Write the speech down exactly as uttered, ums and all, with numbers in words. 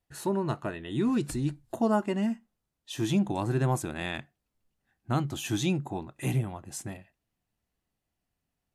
その中でね、唯一一個だけね、主人公忘れてますよね。なんと主人公のエレンはですね、